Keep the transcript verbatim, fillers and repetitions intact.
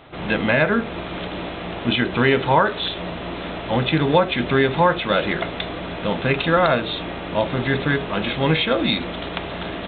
that mattered was your Three of Hearts. I want you to watch your Three of Hearts right here. Don't take your eyes off of your Three. I just want to show you.